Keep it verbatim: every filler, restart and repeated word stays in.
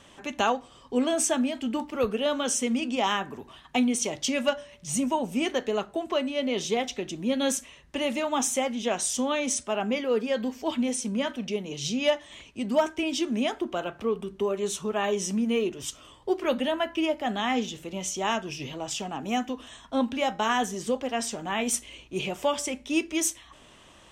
capital, o lançamento do programa Semig Agro. A iniciativa, desenvolvida pela Companhia Energética de Minas, prevê uma série de ações para a melhoria do fornecimento de energia e do atendimento para produtores rurais mineiros. O programa cria canais diferenciados de relacionamento, amplia bases operacionais e reforça equipes